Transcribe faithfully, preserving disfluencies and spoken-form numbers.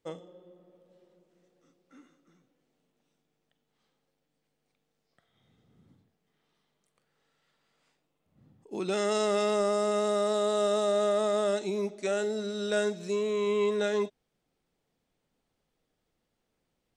أولئك الذين